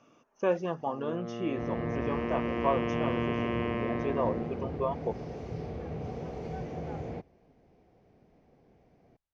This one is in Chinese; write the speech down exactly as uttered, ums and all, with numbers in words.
在线仿真器总是将大口发的嵌入式系统连接到一个终端后